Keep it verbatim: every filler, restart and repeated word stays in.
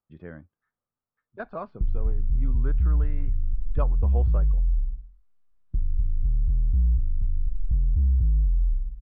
vegetarian. That's awesome. So you literally dealt with the whole cycle.